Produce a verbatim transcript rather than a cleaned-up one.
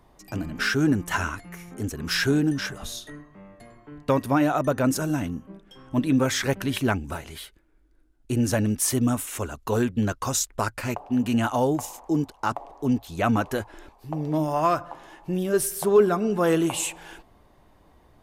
An einem schönen Tag in seinem schönen Schloss. Dort war er aber ganz allein und ihm war schrecklich langweilig. In seinem Zimmer voller goldener Kostbarkeiten ging er auf und ab und jammerte. »Oh, mir ist so langweilig.